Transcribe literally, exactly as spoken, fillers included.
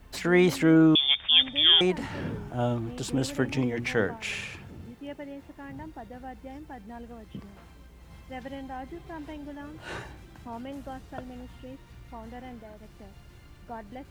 Three through eight, um, dismissed for junior church. Reverend Raju Sampengulam, Home and Gospel Ministries, founder and director. God bless